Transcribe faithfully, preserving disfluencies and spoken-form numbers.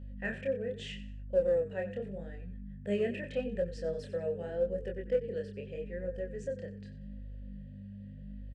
after which, over a pint of wine, they entertained themselves for a while with the ridiculous behavior of their visitant.